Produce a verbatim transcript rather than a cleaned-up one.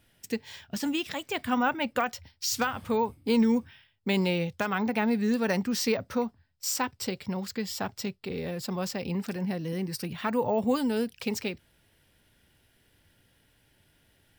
og som vi ikke rigtig er kommet op med et godt svar på endnu. Men øh, der er mange, der gerne vil vide, hvordan du ser på Zaptec, norske Zaptec, øh, som også er inden for den her ladeindustri. Har du overhovedet noget kendskab?